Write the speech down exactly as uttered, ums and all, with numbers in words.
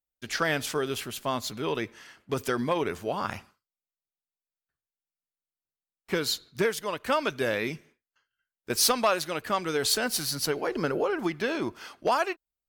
to transfer this responsibility, but their motive. Why? Because there's going to come a day that somebody's going to come to their senses and say, wait a minute, what did we do? Why did